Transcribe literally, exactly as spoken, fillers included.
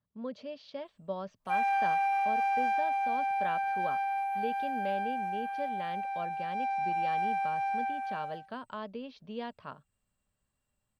मुझे Chefboss pasta और pizza sauce प्राप्त हुआ, लेकिन मैंने नेचरलैंड ऑर्गॅनिक्स बिरयानी बासमती चावल का आदेश दिया था।